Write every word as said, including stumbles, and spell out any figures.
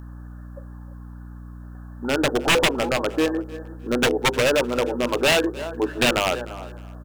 Mnaenda kukopa, mnanunua masheni, mnaenda kukopa hela, mnaenda kununua magari, mshindana watu.